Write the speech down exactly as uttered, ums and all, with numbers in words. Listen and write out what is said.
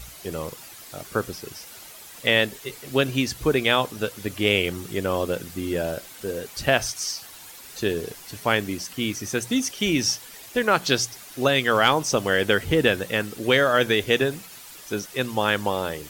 you know, uh, purposes. And it, when he's putting out the, the game, you know, the the uh, the tests to to find these keys, he says these keys, they're not just laying around somewhere; they're hidden. And where are they hidden? He says, in my mind.